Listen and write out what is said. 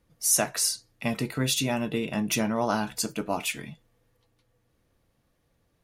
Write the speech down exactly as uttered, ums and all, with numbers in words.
Sex, anti-Christianity and general acts of debauchery.